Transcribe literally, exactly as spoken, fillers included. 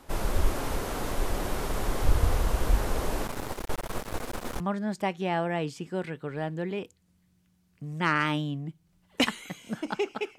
Amor no está aquí ahora y sigo recordándole Nine. No.